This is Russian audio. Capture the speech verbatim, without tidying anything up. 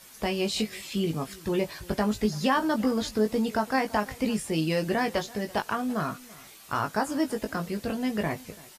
настоящих фильмов, то ли потому что явно было, что это не какая-то актриса ее играет, а что это она. А оказывается, это компьютерный график.